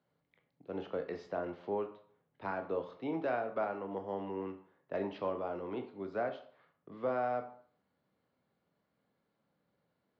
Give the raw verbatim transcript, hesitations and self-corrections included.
دانشگاه استنفورد پرداختیم در برنامه هامون، در این چهار برنامه‌ای که گذشت، و